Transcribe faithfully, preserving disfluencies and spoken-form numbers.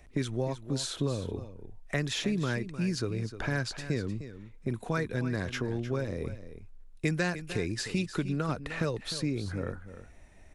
His walk was slow, and she might easily have passed him in quite a natural way. In that case, he could not help seeing her.